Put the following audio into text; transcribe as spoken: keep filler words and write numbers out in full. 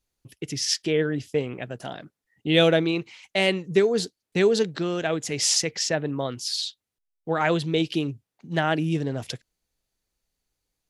it's a scary thing at the time. You know what I mean? And there was, there was a good, I would say six, seven months where I was making not even enough to